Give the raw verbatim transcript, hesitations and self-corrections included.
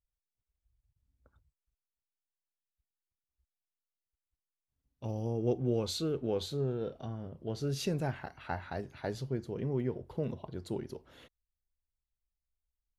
哦，我我是我是呃，我是现在还还还还是会做，因为我有空的话就做一做。